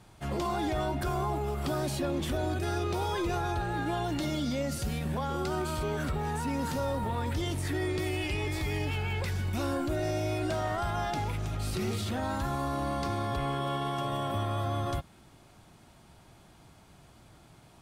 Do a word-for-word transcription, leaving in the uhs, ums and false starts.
我有够花乡愁的模样，若你也喜欢，请和我一起把未来写上。